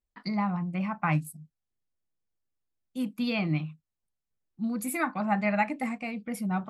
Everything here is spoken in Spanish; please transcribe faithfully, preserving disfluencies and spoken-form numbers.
la bandeja paisa y tiene muchísimas cosas. De verdad que te deja quedar impresionado